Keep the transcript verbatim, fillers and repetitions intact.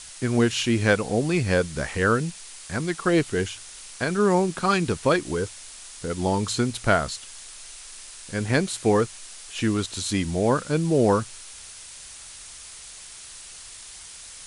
in which she had only had the heron and the crayfish and her own kind to fight with, had long since passed, and henceforth she was to see more and more